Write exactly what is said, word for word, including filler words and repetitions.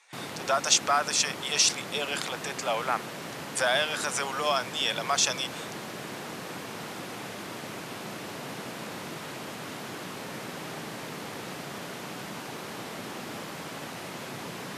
תודעת השפעה זה שיש לי ערך לתת לעולם. והערך הזה הוא לא אני, אלא מה שאני...